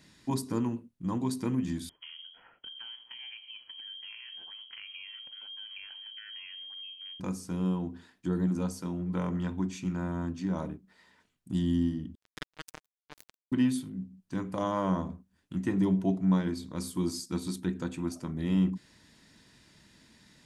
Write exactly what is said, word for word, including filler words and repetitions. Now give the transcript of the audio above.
gostando, não gostando disso. De organização da minha rotina diária. E por isso, tentar entender um pouco mais as suas, das suas expectativas também.